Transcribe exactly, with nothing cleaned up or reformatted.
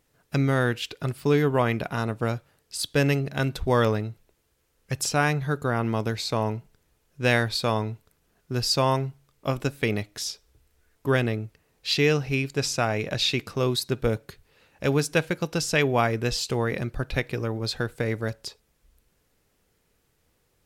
emerged and flew around Annabra, spinning and twirling. It sang her grandmother's song, their song, the song of the phoenix. Grinning, Sheil heaved a sigh as she closed the book. It was difficult to say why this story in particular was her favourite.